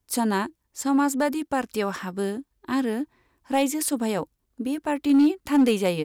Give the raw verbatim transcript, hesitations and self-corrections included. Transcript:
बच्चनआ समाजबादी पार्टीयाव हाबो आरो रायजो सभायाव बे पार्टीनि थान्दै जायो।